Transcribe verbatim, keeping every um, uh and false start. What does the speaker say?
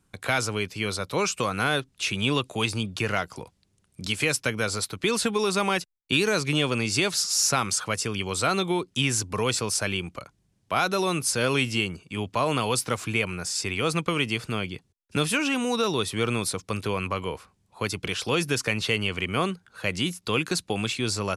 наказывает ее за то, что она чинила козни Гераклу. Гефест тогда заступился было за мать, и разгневанный Зевс сам схватил его за ногу и сбросил с Олимпа. Падал он целый день и упал на остров Лемнос, серьезно повредив ноги. Но все же ему удалось вернуться в пантеон богов, хоть и пришлось до скончания времен ходить только с помощью золотых